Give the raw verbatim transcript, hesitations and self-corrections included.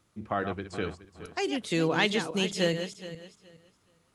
part of it too. I do too. I just need to